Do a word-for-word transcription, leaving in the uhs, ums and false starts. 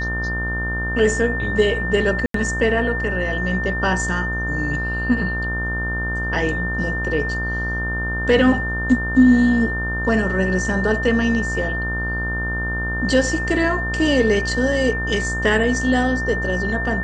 Eso de, de lo que uno espera, lo que realmente pasa, hay un trecho. Pero, bueno, regresando al tema inicial, yo sí creo que el hecho de estar aislados detrás de una pantalla